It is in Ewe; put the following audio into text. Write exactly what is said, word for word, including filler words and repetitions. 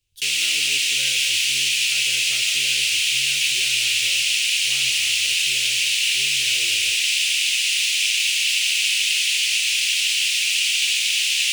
tsɔna wo kple susu aɖe kpakple susunya si ana be woanɔ agbe kple wo nɔewo le